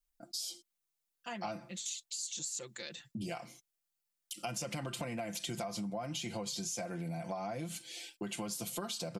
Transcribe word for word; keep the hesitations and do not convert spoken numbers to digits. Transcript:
Yes. I mean, uh, it's just so good. Yeah. On September twenty-ninth, two thousand one, she hosted Saturday Night Live, which was the first episode